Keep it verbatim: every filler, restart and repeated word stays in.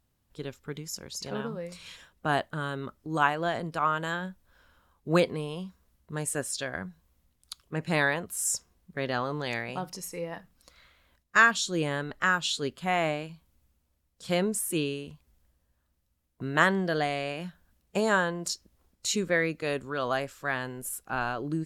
executive producers, you totally. know. But um, Lila and Donna, Whitney, my sister, my parents, Braydell and Larry. Love to see it. Ashley M, Ashley K, Kim C, Mandalay, and two very good real life friends, uh, Lou